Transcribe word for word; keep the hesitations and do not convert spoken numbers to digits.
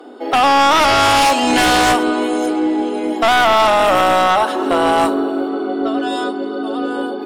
Oh no. Oh, oh.